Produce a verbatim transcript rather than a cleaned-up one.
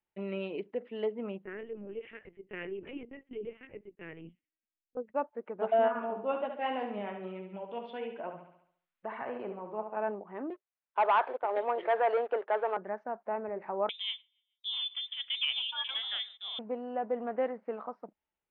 ان الطفل لازم يتعلم وليه حق في التعليم، اي طفل ليه حق في التعليم. بالظبط كده احنا. فالموضوع ده فعلا يعني موضوع شيق أوي. ده حقيقي الموضوع فعلا مهم. هبعتلك عموما كذا لينك لكذا مدرسة بتعمل الحوار بال- بالمدارس الخاصة